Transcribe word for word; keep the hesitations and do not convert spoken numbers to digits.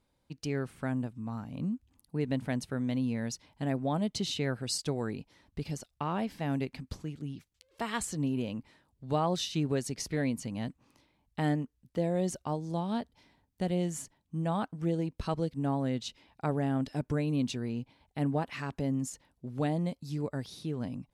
A dear friend of mine. We had been friends for many years, and I wanted to share her story because I found it completely fascinating while she was experiencing it. And there is a lot that is not really public knowledge around a brain injury and what happens when you are healing.